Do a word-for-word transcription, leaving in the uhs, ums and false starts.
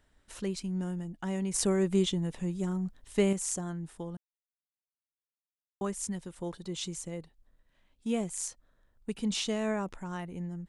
fleeting moment, I only saw a vision of her young, fair son falling. Her voice never faltered as she said, "Yes, we can share our pride in them,